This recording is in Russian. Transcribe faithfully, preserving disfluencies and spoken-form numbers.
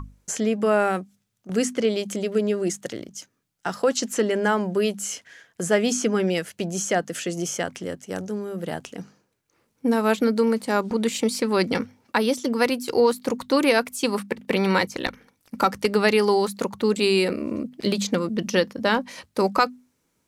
либо выстрелить, либо не выстрелить. А хочется ли нам быть зависимыми в пятьдесят и в шестьдесят лет? Я думаю, вряд ли. Да, важно думать о будущем сегодня. А если говорить о структуре активов предпринимателя, как ты говорила о структуре личного бюджета, да, то как